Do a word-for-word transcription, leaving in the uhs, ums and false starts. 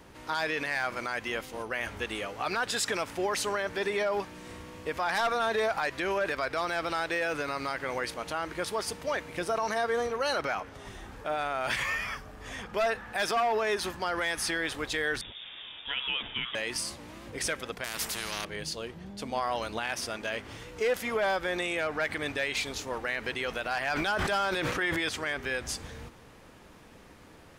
I didn't have an idea for a rant video. I'm not just gonna force a rant video. If I have an idea, I do it. If I don't have an idea, then I'm not gonna waste my time, because what's the point? Because I don't have anything to rant about. Uh, but as always with my rant series, which airs days, except for the past two, obviously, tomorrow and last Sunday. If you have any uh, recommendations for a rant video that I have not done in previous rant vids,